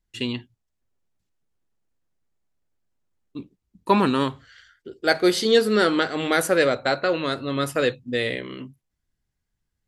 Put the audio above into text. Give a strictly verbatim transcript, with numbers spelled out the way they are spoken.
Coxinha. ¿Cómo no? La coxinha es una ma- masa de batata, una, una masa de, de,